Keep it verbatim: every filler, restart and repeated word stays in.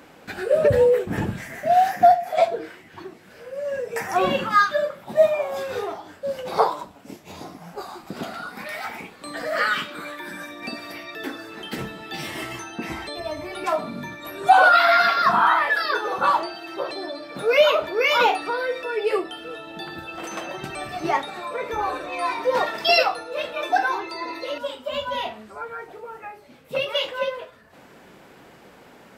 Yes. Take it, take it, take it. Come on, come on, guys. Take it, take it.